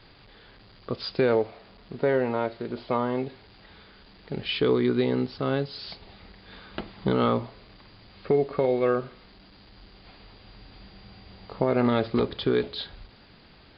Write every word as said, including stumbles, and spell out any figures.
but still very nicely designed. I'm gonna show you the insides. You know, full color, quite a nice look to it.